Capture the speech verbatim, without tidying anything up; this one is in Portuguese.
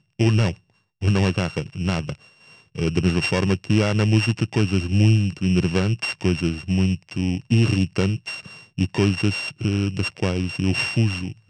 ou não, ou não agarra nada. Da mesma forma que há na música coisas muito enervantes, coisas muito irritantes e coisas uh, das quais eu fujo